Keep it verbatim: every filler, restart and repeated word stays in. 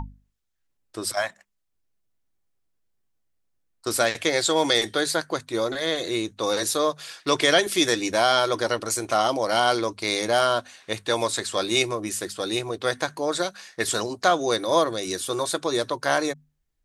Tú sabes, tú sabes que en ese momento esas cuestiones y todo eso, lo que era infidelidad, lo que representaba moral, lo que era este homosexualismo, bisexualismo y todas estas cosas, eso era un tabú enorme y eso no se podía tocar.